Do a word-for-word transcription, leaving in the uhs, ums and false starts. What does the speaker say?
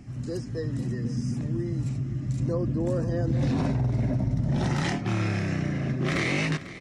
This baby is sweet. No door handle.